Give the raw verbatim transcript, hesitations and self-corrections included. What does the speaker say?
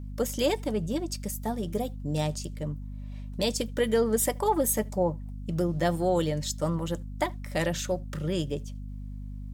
После этого девочка стала играть мячиком. Мячик прыгал высоко-высоко и был доволен, что он может так хорошо прыгать.